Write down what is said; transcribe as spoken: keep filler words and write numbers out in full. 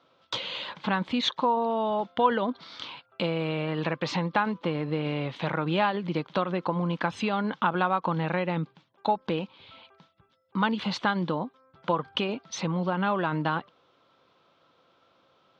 Francisco Polo, el representante de Ferrovial, director de comunicación, hablaba con Herrera en COPE manifestando por qué se mudan a Holanda